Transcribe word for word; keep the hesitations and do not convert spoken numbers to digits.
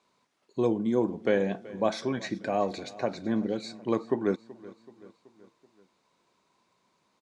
La Unió Europea va sol·licitar als Estats membres la progressió de la Unió Europea.